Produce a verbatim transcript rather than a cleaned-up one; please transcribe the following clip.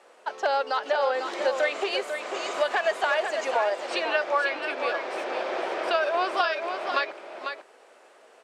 Tub, not knowing the three piece. What kind of size did you want? She ended up ordering two meals. So it was like my